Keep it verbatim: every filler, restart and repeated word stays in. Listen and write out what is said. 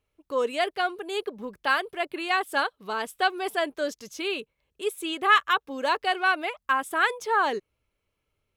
Courier कंपनीक भुगतान प्रक्रियासँ वास्तवमे सन्तुष्ट छी। ई सीधा आ पूरा करबामे आसान छल।